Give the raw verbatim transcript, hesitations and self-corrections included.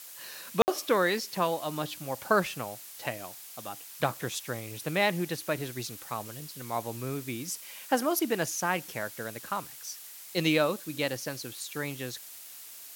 Both stories tell a much more personal tale about Doctor Strange, the man who, despite his recent prominence in the Marvel movies, has mostly been a side character in the comics. In The Oath, we get a sense of Strange's